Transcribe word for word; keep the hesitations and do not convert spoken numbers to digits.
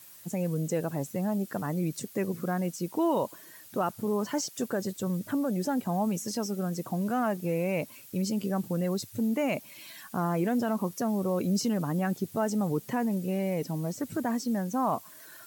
양상의 문제가 발생하니까 많이 위축되고 불안해지고 또 앞으로 사십 주까지 좀 한번 유산 경험이 있으셔서 그런지 건강하게 임신 기간 보내고 싶은데 아, 이런저런 걱정으로 임신을 마냥 기뻐하지만 못하는 게 정말 슬프다 하시면서